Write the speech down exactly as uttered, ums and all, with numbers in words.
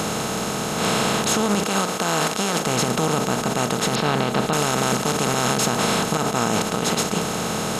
Suomi kehottaa kielteisen turvapaikkapäätöksen saaneita palaamaan kotimaahansa vapaaehtoisesti.